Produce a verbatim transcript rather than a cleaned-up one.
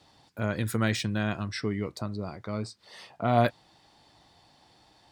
uh, information there. I'm sure you got tons of that, guys. Uh,